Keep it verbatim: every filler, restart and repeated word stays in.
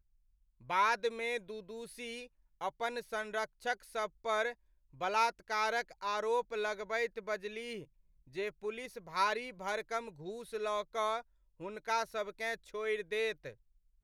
बादमे दुदुशी अपन संरक्षकसबपर बलात्कारक आरोप लगबैत बजलीह जे पुलिस भारी भड़कम घूस लऽ कऽ हुनकासबकेँ छोड़ि देत।